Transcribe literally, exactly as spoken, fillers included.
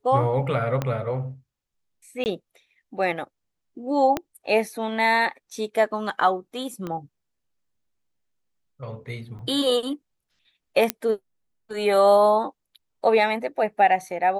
No, claro, claro. Sí. Bueno, Wu es una chica con autismo Autismo. y estudió, obviamente, pues para ser abogada.